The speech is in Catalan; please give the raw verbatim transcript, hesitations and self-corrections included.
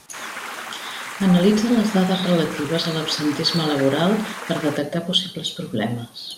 Analitza les dades relatives a l'absentisme laboral per detectar possibles problemes.